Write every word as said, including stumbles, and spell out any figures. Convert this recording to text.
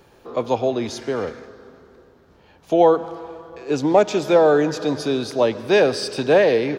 of the Holy Spirit. For as much as there are instances like this today,